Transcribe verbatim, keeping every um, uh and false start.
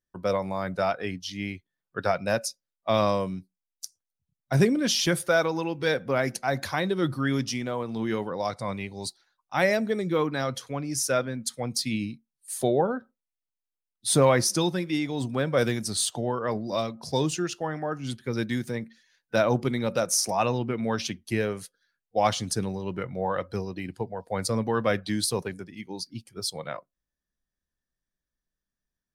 for bet online dot a g or .net. Um, I think I'm going to shift that a little bit, but I, I kind of agree with Gino and Louis over at Locked On Eagles. I am going to go now twenty-seven twenty-four. So I still think the Eagles win, but I think it's a score, a, a closer scoring margin, just because I do think that opening up that slot a little bit more should give Washington a little bit more ability to put more points on the board. But I do still think that the Eagles eke this one out.